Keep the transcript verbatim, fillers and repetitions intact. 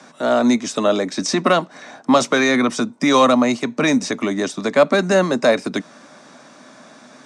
ανήκει στον Αλέξη Τσίπρα. Μας περιέγραψε τι όραμα είχε πριν τις εκλογές του δεκαπέντε, μετά ήρθε το